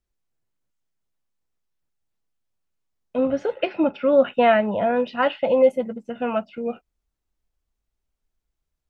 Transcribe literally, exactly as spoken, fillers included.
انبساط ايه في مطروح؟ يعني انا مش عارفة ايه الناس اللي بتسافر مطروح.